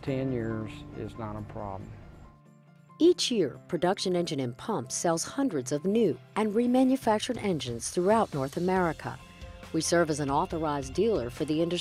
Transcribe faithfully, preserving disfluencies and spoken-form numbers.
ten years is not a problem. Each year, Production Engine and Pumps sells hundreds of new and remanufactured engines throughout North America. We serve as an authorized dealer for the industry.